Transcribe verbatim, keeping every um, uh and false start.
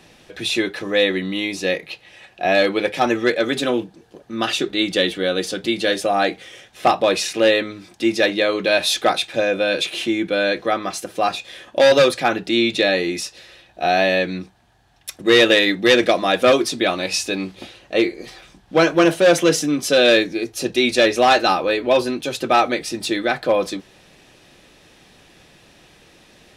pursue a career in music uh, with a kind of original mashup D Js really. So D Js like Fatboy Slim, D J Yoda, Scratch Perverts, Cuba, Grandmaster Flash, all those kind of D Js um, really really got my vote, to be honest. And it, when, when I first listened to, to D Js like that, it wasn't just about mixing two records. It